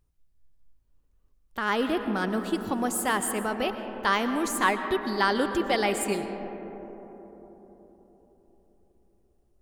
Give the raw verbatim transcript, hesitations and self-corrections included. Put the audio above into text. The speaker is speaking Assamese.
তাইৰ এক মানসিক সমস্যা আছে বাবে তাই মোৰ ছাৰ্টটোত লালটি পেলাইছিল।